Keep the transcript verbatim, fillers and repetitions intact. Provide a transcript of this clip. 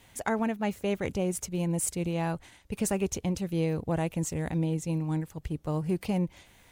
are one of my favorite days to be in the studio because I get to interview what I consider amazing, wonderful people who can